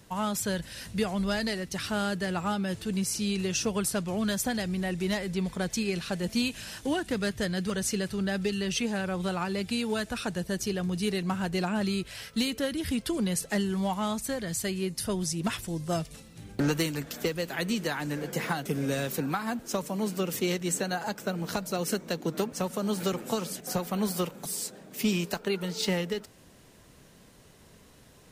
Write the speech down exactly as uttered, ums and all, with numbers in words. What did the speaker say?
عاصر بعنوان الاتحاد العام التونسي للشغل سبعون سنة من البناء الديمقراطي الحدثي. واكبت الندوة رسالتنا بالجهة روضة العلاقي وتحدثت إلى مدير المعهد العالي لتاريخ تونس المعاصر السيد فوزي محفوظ. لدينا كتابات عديدة عن الاتحاد في المعهد. سوف نصدر في هذه السنة أكثر من خمسة أو ستة كتب. سوف نصدر قرص سوف نصدر قص فيه تقريبا شهادات